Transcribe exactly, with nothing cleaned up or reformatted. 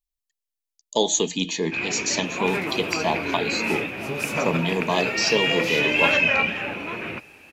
Also featured is Central Kitsap High School from nearby Silverdale, Washington.